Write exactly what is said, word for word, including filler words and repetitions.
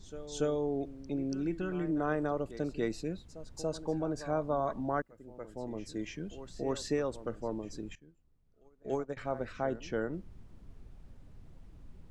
So, in literally nine out of ten cases, SaaS companies have uh, marketing performance issues or sales performance issues, or they have a high churn,